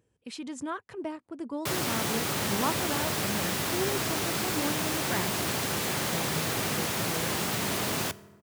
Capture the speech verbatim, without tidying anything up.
If she does not come back with the golden goblet, lock her out and have a cool, comfortable morning in the grass.